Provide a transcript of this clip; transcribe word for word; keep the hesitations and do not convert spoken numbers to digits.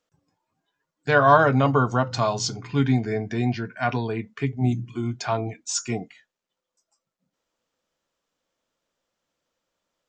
There are a number of reptiles, including the endangered Adelaide pygmy blue-tongue skink.